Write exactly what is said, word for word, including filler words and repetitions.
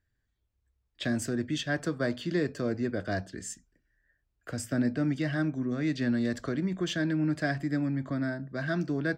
چند سال پیش حتی وکیل اتحادیه به قتل رسید. کاستاندا میگه هم گروه‌های جنایتکاری میکشنمون و تهدیدمون میکنن و هم دولت